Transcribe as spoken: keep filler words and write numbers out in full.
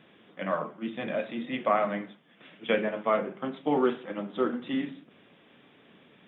in our recent S E C filings, which identify the principal risks and uncertainties